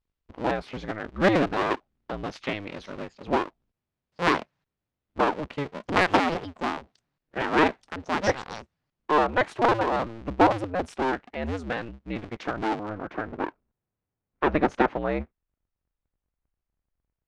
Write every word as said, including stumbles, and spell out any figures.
Lannisters are going to agree with that unless Jaime is released as well. Right. But we'll keep it. Not very equal. Yeah, right? Unfortunately. Uh, next one, um, the bones of Ned Stark and his men need to be turned over and returned to them. I think it's definitely